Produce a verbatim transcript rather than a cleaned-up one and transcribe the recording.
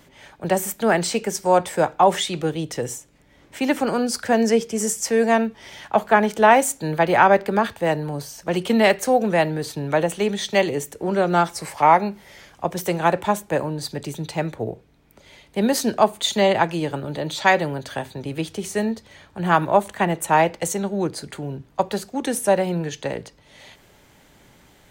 Und das ist nur ein schickes Wort für Aufschieberitis. Viele von uns können sich dieses Zögern auch gar nicht leisten, weil die Arbeit gemacht werden muss, weil die Kinder erzogen werden müssen, weil das Leben schnell ist, ohne danach zu fragen, ob es denn gerade passt bei uns mit diesem Tempo. Wir müssen oft schnell agieren und Entscheidungen treffen, die wichtig sind, und haben oft keine Zeit, es in Ruhe zu tun. Ob das gut ist, sei dahingestellt.